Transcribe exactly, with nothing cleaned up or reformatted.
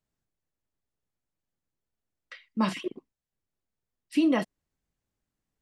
Ma fin, fin da